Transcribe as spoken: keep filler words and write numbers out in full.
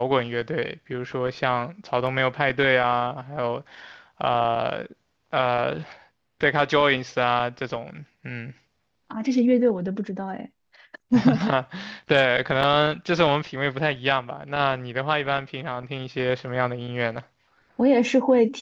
摇滚乐队，比如说像草东没有派对啊，还有呃呃 Decca Joins 啊这种，嗯。啊，这些乐队我都不知道哎。对，可能就是我们品味不太一样吧。那你的话，一般平常听一些什么样的音乐呢？我也是会